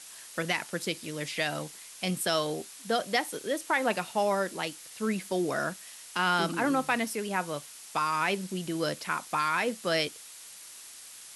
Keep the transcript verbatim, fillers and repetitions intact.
for that particular show. And so th- that's that's probably like a hard like three, four. Um, mm-hmm. I don't know if I necessarily have a five. We do a top five, but